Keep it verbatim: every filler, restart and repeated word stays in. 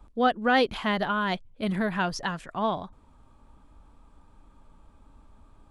What right had I in her house after all?